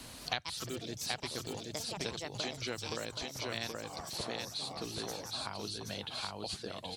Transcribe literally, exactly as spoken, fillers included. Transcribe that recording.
Absolutely, it's applicable. It's applicable. Gingerbread, gingerbread, fed to live house made house of their own.